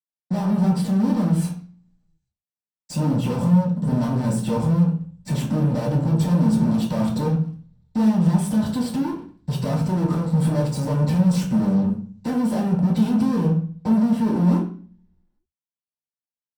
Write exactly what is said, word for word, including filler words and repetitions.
Ja, wie sagst du mir das? Sie und Jochen, ihr Mann heißt Jochen, sie spielen beide gut Tennis und ich dachte... Ja, was dachtest du? Ich dachte, wir könnten vielleicht zusammen Tennis spielen. Das ist eine gute Idee. Um wie viel Uhr?